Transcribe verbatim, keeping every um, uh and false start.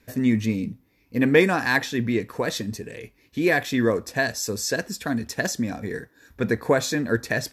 and Eugene, and it may not actually be a question today. He actually wrote test, so Seth is trying to test me out here. But the question or test